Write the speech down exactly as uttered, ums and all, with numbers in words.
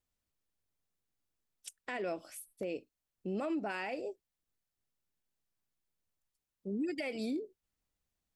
Alors, c'est Mumbai, New Delhi,